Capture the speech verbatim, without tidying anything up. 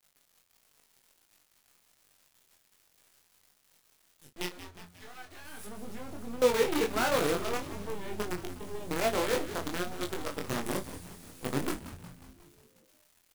Eso no funciona porque no lo ve y es raro, es raro, no lo ve,